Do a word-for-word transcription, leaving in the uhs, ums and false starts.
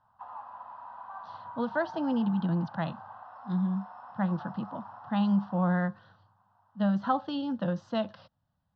Well, the first thing we need to be doing is praying. Mm-hmm. Praying for people. Praying for those healthy, those sick,